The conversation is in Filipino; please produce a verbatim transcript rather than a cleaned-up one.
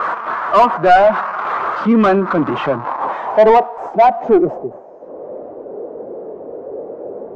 of the human condition. But what's not true is this.